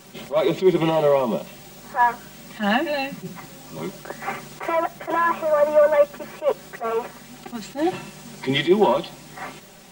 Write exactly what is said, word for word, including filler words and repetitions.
Right, you're through to Bananarama. Hello. Hello. Hello. Can, can I hear one of your latest hits, please? What's that? Can you do what?